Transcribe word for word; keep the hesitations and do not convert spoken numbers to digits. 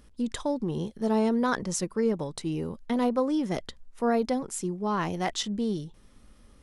You told me that I am not disagreeable to you, and I believe it, for I don't see why that should be.